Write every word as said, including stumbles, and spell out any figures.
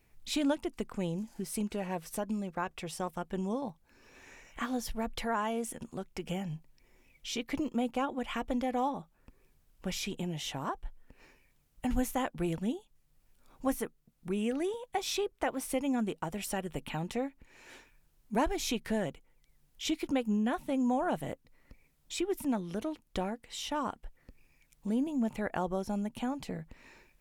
She looked at the queen, who seemed to have suddenly wrapped herself up in wool. Alice rubbed her eyes and looked again. She couldn't make out what happened at all. Was she in a shop? And was that really? Was it really a sheep that was sitting on the other side of the counter? Rub as she could, she could make nothing more of it. She was in a little dark shop, leaning with her elbows on the counter,